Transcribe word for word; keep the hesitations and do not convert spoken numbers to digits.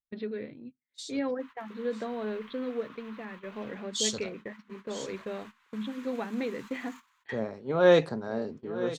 这个原因。因是。为我想就是等我真的稳定下来之后，然后再是的。给感情走一个走上一个完美的家。对，因为可能比如说